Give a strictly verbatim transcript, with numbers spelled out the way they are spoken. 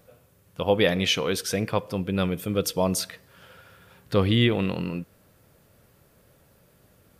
da habe ich eigentlich schon alles gesehen gehabt und bin dann mit fünfundzwanzig da hin und, und